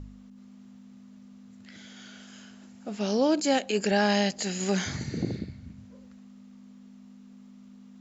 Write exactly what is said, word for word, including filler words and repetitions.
володя играет в